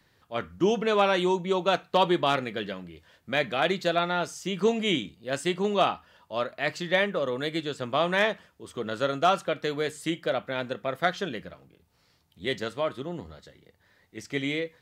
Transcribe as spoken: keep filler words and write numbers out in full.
اور ڈوبنے والا یوگ بھی ہوگا تو بھی باہر نکل جاؤں گی. میں گاڑی چلانا سیکھوں گی یا سیکھوں گا اور ایکسیڈنٹ اور ہونے کی جو سمبھاونا ہے اس کو نظر انداز کرتے ہوئے سیکھ کر اپنے اندر پرفیکشن لے کر آؤں گی. یہ جذبہ اور جنون ہونا چاہیے. اس کے لیے